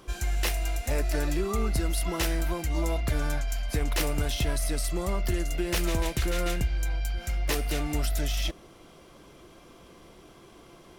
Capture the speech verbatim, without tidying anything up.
Это людям с моего блока, тем, кто на счастье смотрит в бинокль, потому что счастье